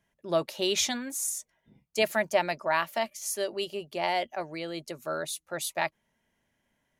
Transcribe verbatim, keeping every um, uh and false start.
locations, different demographics, so that we could get a really diverse perspective.